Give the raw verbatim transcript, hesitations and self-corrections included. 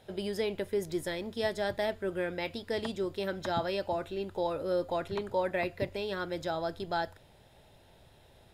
User interface design किया जाता है प्रोग्रामेटिकली, जो कि हम जावा या कॉटलिन कॉटलिन कोड राइट करते हैं। यहाँ मैं जावा की बात